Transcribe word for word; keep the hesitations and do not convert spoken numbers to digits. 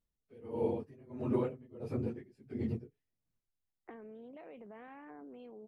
pero tiene como un lugar en mi corazón desde que soy pequeñito. A mí la verdad me